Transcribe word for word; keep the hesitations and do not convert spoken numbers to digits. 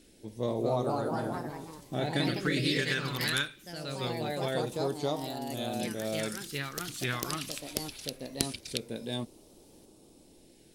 of uh, water right now. Uh, kind of preheat it in a little bit. So, so we'll fire the torch up and uh, see how it runs. See how it runs. Set that down. Set that down. Set that down.